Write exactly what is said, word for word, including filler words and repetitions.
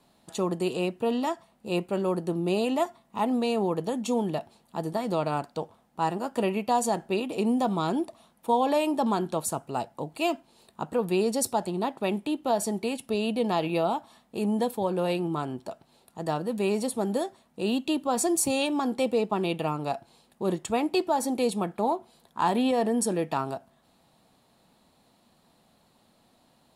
மார்ச்சோடது ஏப்ரலில், ஏப்ரலோடது மேல அண்ட் மேவோடது ஜூனில். அதுதான் இதோட அர்த்தம். பாருங்க, creditors R paid in the month following the month of supply. Okay. அப்புறம் வேஜஸ் பார்த்தீங்கன்னா twenty percentage paid in arrear in the following month. அதாவது வேஜஸ் வந்து எயிட்டி பர்சன்ட் சேம் மந்தே பே பண்ணிடுறாங்க, ஒரு டுவெண்ட்டி பர்சன்டேஜ் மட்டும் அரியர்ன்னு சொல்லிட்டாங்க.